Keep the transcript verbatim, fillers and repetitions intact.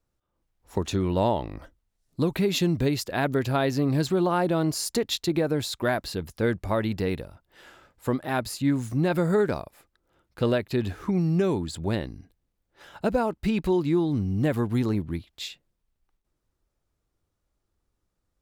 For too long, location-based advertising has relied on stitched-together scraps of third-party data from apps you've never heard of, collected who knows when, about people you'll never really reach.